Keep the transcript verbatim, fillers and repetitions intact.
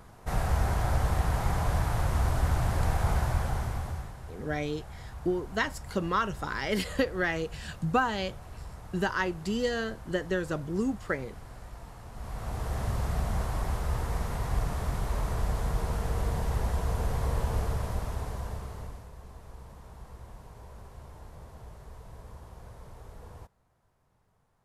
Right? Well, that's commodified, right? But the idea that there's a blueprint